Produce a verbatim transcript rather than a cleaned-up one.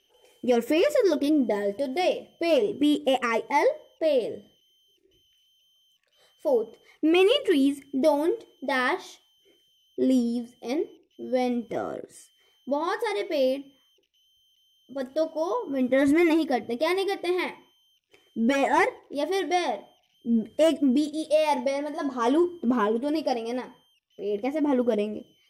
Your face is looking dull today. Pale. P A I L. Pale. Fourth, many trees don't dash leaves in winters. बहुत सारे पेड़ पत्तों को winters में नहीं करते. क्या नहीं करते हैं? बेयर या फिर बेयर. एक B E A R bear मतलब भालू. भालू तो नहीं करेंगे ना. पेड़ कैसे भालू करेंगे?